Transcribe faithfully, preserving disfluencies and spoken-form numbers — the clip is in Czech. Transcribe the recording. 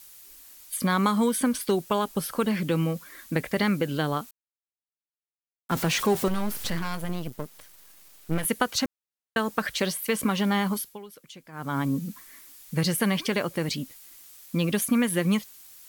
S námahou jsem stoupala po schodech domu, ve kterém bydlela, a taškou plnou z přeházených bot. V mezipatře dal pach čerstvě smaženého spolu s očekáváním. Dveře se nechtěly otevřít. Někdo s nimi zevnitř